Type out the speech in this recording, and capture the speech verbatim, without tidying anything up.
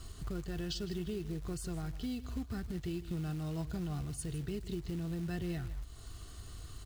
Kotara Šodririg Kosovaki, Kupatne teknu na no lokalno alo Serie B tri novembarea.